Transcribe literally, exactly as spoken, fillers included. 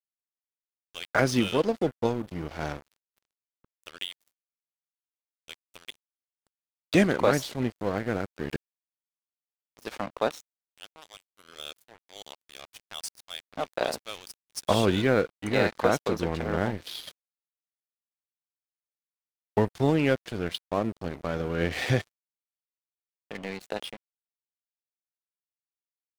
Like, Azzy, what level bow do you have? thirty. Like thirty. Damn it, quest. Mine's twenty-four. I gotta upgrade it. Different quest? I bought one for uh, four gold off the auction house. My Not bad. Bow was oh, you got you got yeah, a crafted one, nice. We're pulling up to their spawn point, by the way. Their new statue.